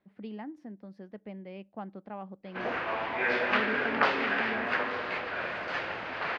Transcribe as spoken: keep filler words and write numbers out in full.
freelance, entonces depende de cuánto trabajo tenga. Ahorita en estos días